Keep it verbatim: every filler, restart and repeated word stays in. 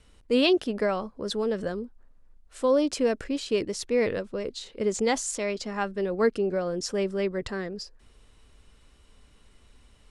The Yankee girl was one of them, fully to appreciate the spirit of which it is necessary to have been a working girl in slave labor times.